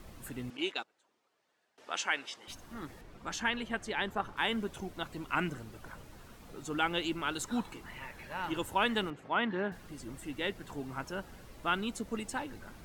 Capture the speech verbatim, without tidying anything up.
Für den Megabetrug? Wahrscheinlich nicht. Hm. Wahrscheinlich hat sie einfach einen Betrug nach dem anderen begangen. Solange eben alles gut ging. Ja, klar. Ihre Freundinnen und Freunde, die sie um viel Geld betrogen hatte, waren nie zur Polizei gegangen.